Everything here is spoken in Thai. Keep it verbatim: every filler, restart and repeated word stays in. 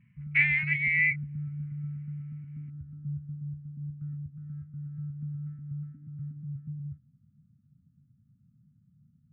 อะไรอีก